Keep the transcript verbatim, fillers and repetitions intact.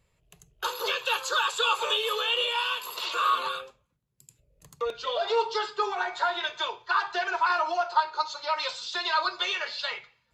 Get that trash off of me, you idiot! Well, you just do what I tell you to do. God damn it, if I had a wartime consigliere Sicilian, I wouldn't be in a shape.